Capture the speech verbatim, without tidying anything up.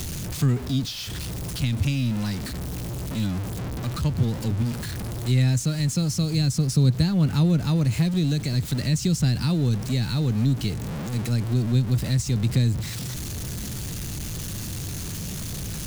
for each campaign, like, you know, a couple a week. Yeah, so and so so yeah, so so with that one, I would I would heavily look at, like, for the S E O side, I would yeah I would nuke it, like like with with, with S E O, because